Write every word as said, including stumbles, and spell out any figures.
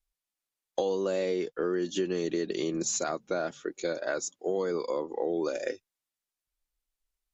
Olay originated in South Africa as Oil of Olay.